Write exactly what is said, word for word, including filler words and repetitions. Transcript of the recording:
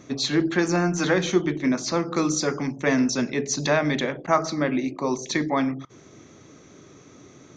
which represents the ratio between a circle's circumference and its diameter, approximately equals three point